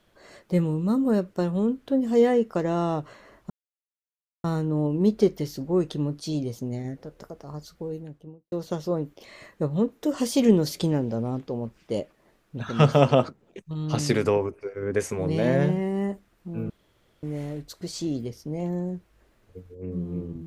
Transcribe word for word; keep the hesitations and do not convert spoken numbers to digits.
でも馬もやっぱり本当に速いから、あの、見ててすごい気持ちいいですね。だった方、あすごいな、気持ちよさそうに。いや、本当走るの好きなんだなと思って見てます。う走るん。動物ですもんね。ねえ、うん、ねえ、美しいですね。うんうん。